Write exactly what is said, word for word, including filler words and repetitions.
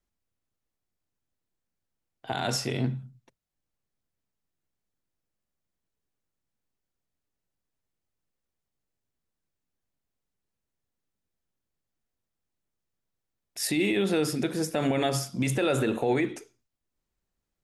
Ah, sí. Sí, o sea, siento que sí están buenas. ¿Viste las del Hobbit?